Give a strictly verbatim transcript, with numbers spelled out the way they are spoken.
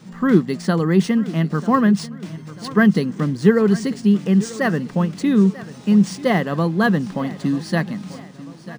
proved acceleration and performance, sprinting from zero to sixty in seven point two instead of eleven point two seconds.